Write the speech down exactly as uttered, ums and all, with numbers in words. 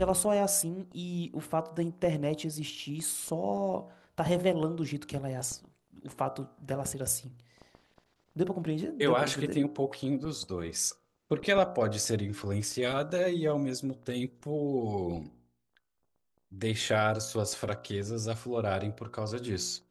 ela só é assim e o fato da internet existir só tá revelando o jeito que ela é, ass- o fato dela ser assim. Deu pra compreender? Eu Deu pra acho que tem entender? um pouquinho dos dois. Porque ela pode ser influenciada e, ao mesmo tempo, deixar suas fraquezas aflorarem por causa disso.